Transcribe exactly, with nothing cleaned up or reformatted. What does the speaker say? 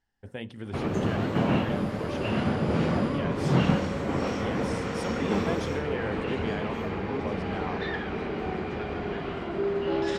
Thank you for the super chat. Yes. Yes. Somebody mentioned earlier, forgive me, I don't remember who it was now.